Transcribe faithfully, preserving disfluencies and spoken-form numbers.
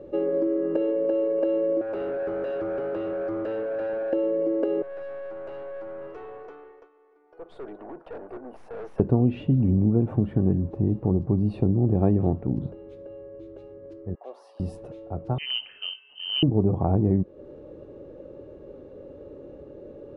Webcam deux mille seize s'est enrichie d'une nouvelle fonctionnalité pour le positionnement des rails ventouses. Elle consiste à partir du nombre de rails à une